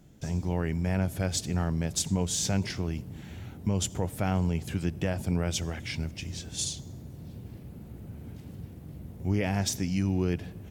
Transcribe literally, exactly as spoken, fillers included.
and glory manifest in our midst most centrally, most profoundly through the death and resurrection of Jesus. We ask that you would